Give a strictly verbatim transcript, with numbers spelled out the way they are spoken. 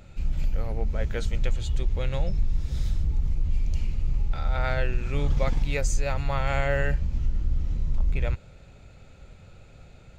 হ'ব bikers interface two point অ' আৰু বাকী আছে আমাৰ